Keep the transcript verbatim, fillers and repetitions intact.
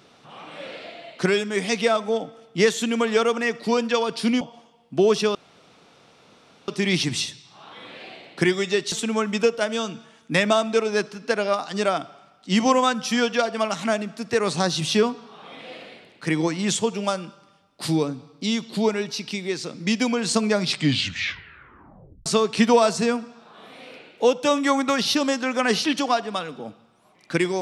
그러려면 회개하고 예수님을 여러분의 구원자와 주님 모셔 드리십시오. 그리고 이제 예수님을 믿었다면 내 마음대로 내 뜻대로가 아니라 입으로만 주여 주여 하지 말고 하나님 뜻대로 사십시오. 그리고 이 소중한 구원, 이 구원을 지키기 위해서 믿음을 성장시키십시오. 그래서 기도하세요. 어떤 경우도 시험에 들거나 실족하지 말고, 그리고